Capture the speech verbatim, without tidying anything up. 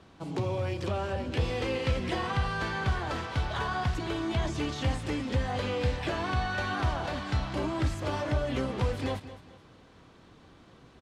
Бой два берега, от меня сейчас ты далека. Пусть порой любовь, но